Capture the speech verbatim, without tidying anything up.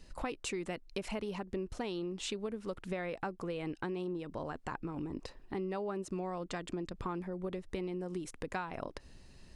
Quite true that if Hetty had been plain, she would have looked very ugly and unamiable at that moment, and no one's moral judgment upon her would have been in the least beguiled.